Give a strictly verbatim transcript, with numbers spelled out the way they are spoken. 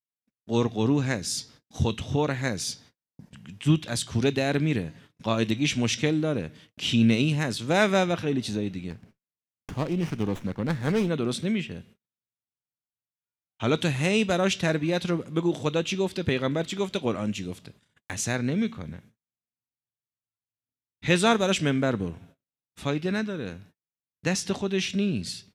قرقرو هست، خودخور هست، زود از کوره در میره، قاعدگیش مشکل داره، کینه‌ای هست و و و خیلی چیزای دیگه. تا اینشو درست نکنه همه اینا درست نمیشه. حالا تو هی براش تربیت رو بگو خدا چی گفته، پیغمبر چی گفته، قرآن چی گفته، اثر نمیکنه. هزار براش منبر برو، فایده نداره، دست خودش نیست.